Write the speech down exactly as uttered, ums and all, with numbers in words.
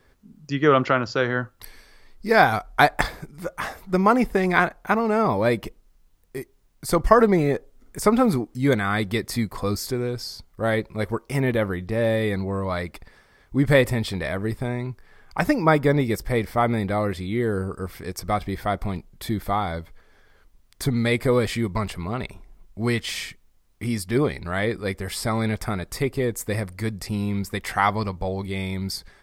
Do you get what I'm trying to say here? Yeah. I, the, the money thing, I, I don't know. Like, it, so part of me, sometimes you and I get too close to this, right? Like we're in it every day and we're like, we pay attention to everything. I think Mike Gundy gets paid five million dollars a year, or it's about to be five point two five, to make O S U a bunch of money, which he's doing, right? Like they're selling a ton of tickets. They have good teams. They travel to bowl games.